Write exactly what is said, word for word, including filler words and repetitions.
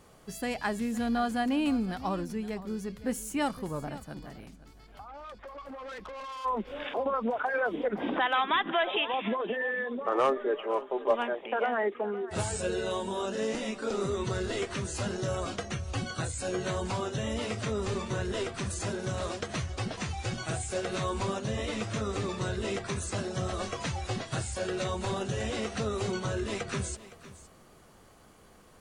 دوستای عزیز و نازنین، آرزوی یک روز بسیار خوب براتون داریم. سلامت باشید. سلام شما خوب باشید. سلام علیکم. سلام علیکم. علیکم سلام. السلام علیکم. علیکم سلام. السلام علیکم. علیکم سلام. السلام علیکم. علیکم